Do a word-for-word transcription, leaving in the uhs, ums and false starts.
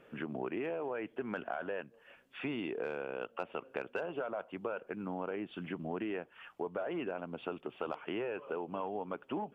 الجمهورية، ويتم الإعلان في قصر قرطاج على اعتبار أنه رئيس الجمهورية وبعيد على مسألة الصلاحيات أو ما هو مكتوب